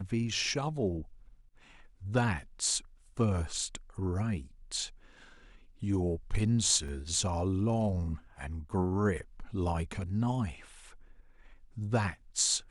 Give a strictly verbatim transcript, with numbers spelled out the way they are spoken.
heavy shovel. That's first rate. Your pincers are long and grip like a knife. That's